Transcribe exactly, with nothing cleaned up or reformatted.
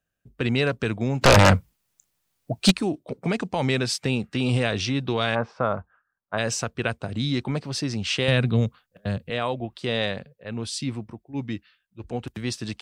Primeira pergunta é, o que que o, como é que o Palmeiras tem, tem reagido a essa, a essa pirataria? Como é que vocês enxergam? É, é algo que é, é nocivo para o clube do ponto de vista de que